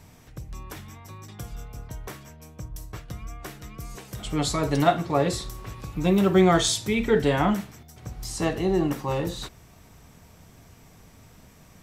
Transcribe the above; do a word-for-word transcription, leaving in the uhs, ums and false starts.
So we're going to slide the nut in place. I'm then going to bring our speaker down, set it into place.